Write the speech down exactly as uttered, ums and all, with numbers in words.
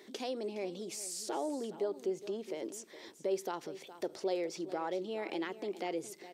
He came in here and he solely built this defense based off of the players he brought in here, and I think that is